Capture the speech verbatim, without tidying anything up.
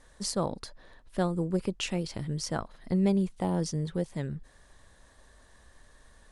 assault fell the wicked traitor himself, and many thousands with him.